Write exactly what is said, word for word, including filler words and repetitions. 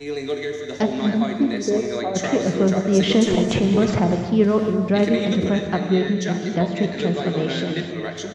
You've got to go through the whole night hiding this on like trousers or jackets. And Chambers had a key role in driving enterprise upgrading and industrial transformation.